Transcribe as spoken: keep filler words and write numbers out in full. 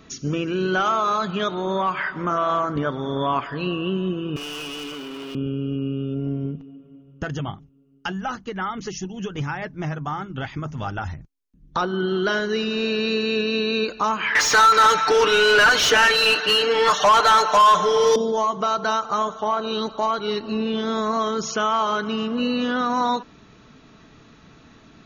بسم الله الرحمن الرحیم۔ तर्जमा, अल्लाह के नाम से शुरू जो निहायत मेहरबान रहमत वाला है। अल्लज़ी अहसन कुल्ल शैइन खलक़हु व बदअ खल्क़ल इंसानी